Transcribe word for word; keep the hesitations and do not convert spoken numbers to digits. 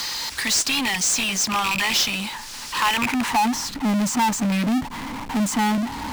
Christina seized Monaldeschi, had him confessed and assassinated, and said,